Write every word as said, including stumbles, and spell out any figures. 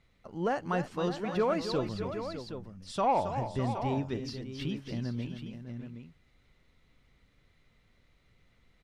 Let my foes rejoice over me. Saul had been David's chief enemy.